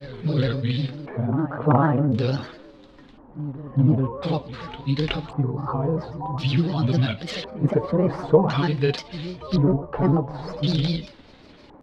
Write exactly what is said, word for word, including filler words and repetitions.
where we climb the needle top, needle top, your highest view on the map. It's a place so high that you cannot see